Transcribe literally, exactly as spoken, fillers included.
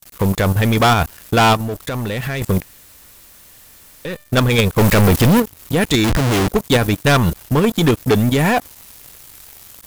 không trăm hai mươi ba là một trăm lẻ hai phần trăm. Năm hai nghìn không trăm mười chín, giá trị thương hiệu quốc gia Việt Nam mới chỉ được định giá